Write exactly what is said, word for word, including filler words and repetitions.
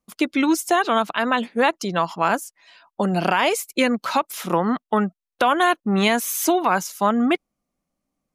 geblustert und auf einmal hört die noch was und reißt ihren Kopf rum und donnert mir sowas von mit